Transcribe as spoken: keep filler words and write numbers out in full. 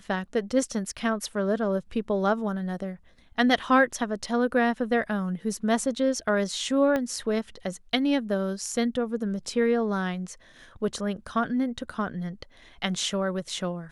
fact that distance counts for little if people love one another, and that hearts have a telegraph of their own whose messages are as sure and swift as any of those sent over the material lines which link continent to continent and shore with shore.